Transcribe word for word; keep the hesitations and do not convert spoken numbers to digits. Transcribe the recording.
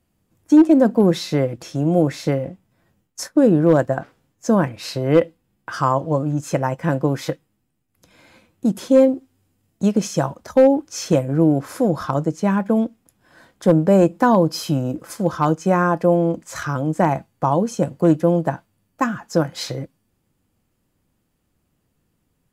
今天的故事题目是脆弱的钻石。好，我们一起来看故事。一天，一个小偷潜入富豪的家中，准备盗取富豪家中藏在保险柜中的大钻石。